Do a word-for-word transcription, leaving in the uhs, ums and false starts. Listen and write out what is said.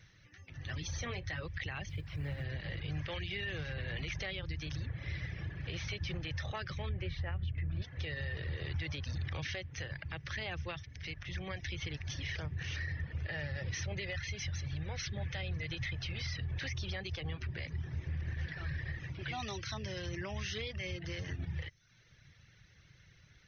Alors ici on est à Okla, c'est une, une banlieue euh, à l'extérieur de Delhi et c'est une des trois grandes décharges publiques euh, de Delhi. En fait, après avoir fait plus ou moins de tri sélectif, euh, sont déversés sur ces immenses montagnes de détritus tout ce qui vient des camions poubelles. D'accord. Donc là on est en train de longer des... des...